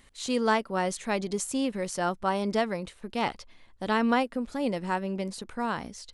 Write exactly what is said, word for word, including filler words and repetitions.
She likewise tried to deceive herself by endeavoring to forget, that I might complain of having been surprised.